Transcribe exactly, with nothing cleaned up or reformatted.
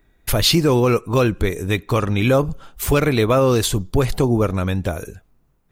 Fallido gol- golpe de Kornilov fue relevado de su puesto gubernamental.